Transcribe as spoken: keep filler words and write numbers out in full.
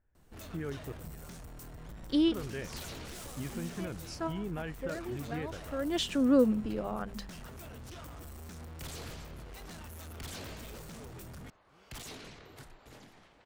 튀어 있었습니다. Eat. 그런데 이순신은 이 날짜 일기에다가 furnished room beyond.